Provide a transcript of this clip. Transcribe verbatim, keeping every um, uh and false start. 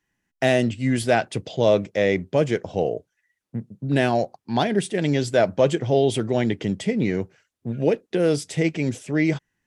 and use that to plug a budget hole. Now, my understanding is that budget holes are going to continue. What does taking three